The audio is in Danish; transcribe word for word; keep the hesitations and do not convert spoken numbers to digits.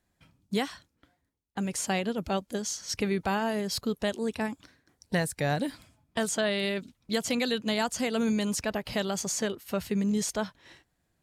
Ja, yeah, I'm excited about this. Skal vi bare øh, skyde ballet i gang? Lad os gøre det. Altså, øh, jeg tænker lidt, når jeg taler med mennesker, der kalder sig selv for feminister,